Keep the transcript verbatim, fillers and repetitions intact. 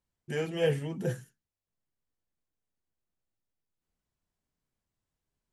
Deus me ajuda.